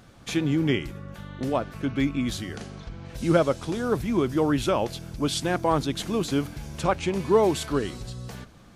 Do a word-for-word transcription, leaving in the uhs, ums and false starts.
you need. What could be easier? You have a clear view of your results with Snap-on's exclusive Touch and Grow screens.